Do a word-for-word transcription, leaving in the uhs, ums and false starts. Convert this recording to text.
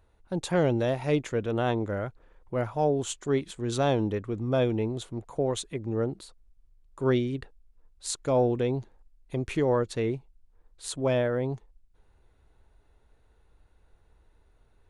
and turn their hatred and anger where whole streets resounded with moanings from coarse ignorance, greed, scolding, impurity, swearing.